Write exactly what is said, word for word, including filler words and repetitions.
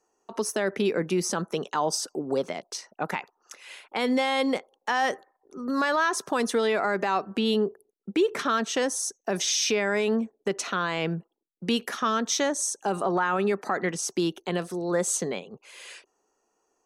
couples therapy or do something else with it. Okay. And then uh, my last points really are about being, be conscious of sharing the time. Be conscious of allowing your partner to speak and of listening.